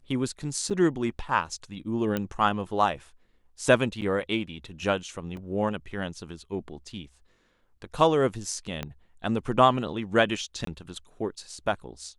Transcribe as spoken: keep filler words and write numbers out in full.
he was considerably past the Ulleran prime of life, seventy or eighty to judge from the worn appearance of his opal teeth, the color of his skin, and the predominantly reddish tint of his quartz speckles.